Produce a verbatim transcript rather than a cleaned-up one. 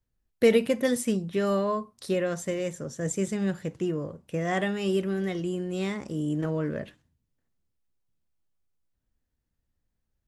Pero ¿y qué tal si yo quiero hacer eso? O sea, si ese es mi objetivo, quedarme, irme a una línea y no volver.